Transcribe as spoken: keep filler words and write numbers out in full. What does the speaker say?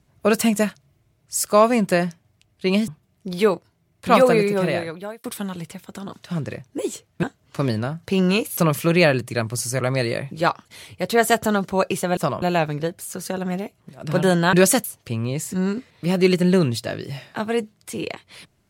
Och då tänkte jag, ska vi inte ringa hit? Jo. Prata jo, jo, lite jo, karriär. Jo, jo. Jag har fortfarande aldrig träffat honom. Du hade det? Nej. Ja. På mina. Pingis. Så de florerar lite grann på sociala medier. Ja. Jag tror jag har sett honom på Isabella Lövengrips sociala medier. Ja, på dina. Du har sett Pingis. Mm. Vi hade ju en liten lunch där vi. Ja, var det det?